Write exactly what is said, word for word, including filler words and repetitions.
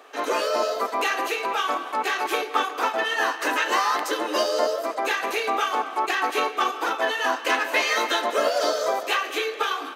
Gotta keep on, gotta keep on pumping it up, 'cause I love to move. Gotta keep on, gotta keep on pumping it up, gotta feel the groove. Gotta keep on.